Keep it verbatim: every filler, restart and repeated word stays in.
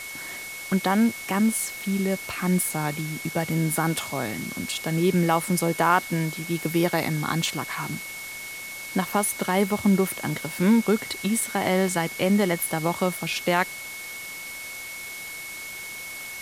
Und dann ganz viele Panzer, die über den Sand rollen. Und daneben laufen Soldaten, die die Gewehre im Anschlag haben. Nach fast drei Wochen Luftangriffen rückt Israel seit Ende letzter Woche verstärkt